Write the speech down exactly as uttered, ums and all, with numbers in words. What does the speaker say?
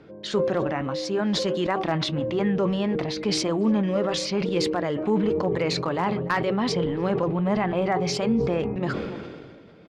Su programación seguirá transmitiendo mientras que se unen nuevas series para el público preescolar. Además, el nuevo Boomerang era decente, mejor.